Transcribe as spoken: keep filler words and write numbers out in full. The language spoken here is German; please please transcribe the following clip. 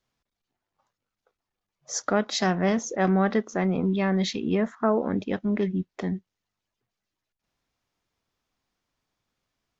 Scott Chavez ermordet seine indianische Ehefrau und ihren Geliebten.